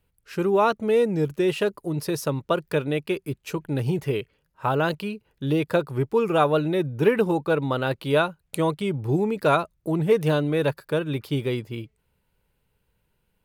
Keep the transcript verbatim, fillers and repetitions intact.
शुरुआत में निर्देशक उनसे संपर्क करने के इच्छुक नहीं थे, हालाँकि लेखक विपुल रावल ने दृढ़ होकर मना किया क्योंकि भूमिका उन्हें ध्यान में रखकर लिखी गई थी।